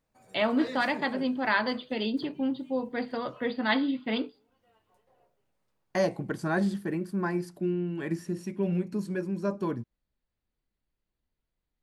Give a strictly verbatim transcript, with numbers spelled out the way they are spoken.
É uma história a cada temporada diferente, com, tipo, perso personagens diferentes? É, com personagens diferentes, mas com eles reciclam muito os mesmos atores.